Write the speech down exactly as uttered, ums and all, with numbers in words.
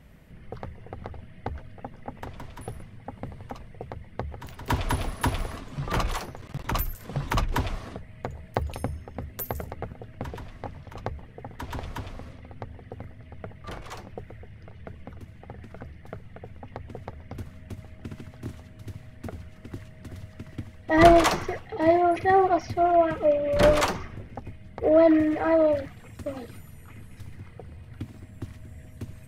I was, I was never sure what it was when I was